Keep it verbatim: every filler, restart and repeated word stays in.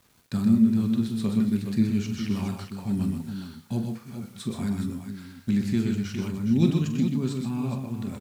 dann wird es zu einem militärischen Schlag kommen. Ob zu einem militärischen Schlag nur durch die U S A oder